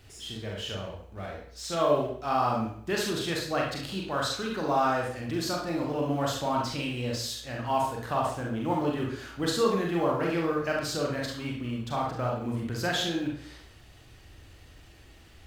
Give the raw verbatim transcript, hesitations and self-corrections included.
She's got a show, right. So um, this was just like to keep our streak alive and do something a little more spontaneous and off the cuff than we normally do. We're still going to do our regular episode next week. We talked about the movie Possession.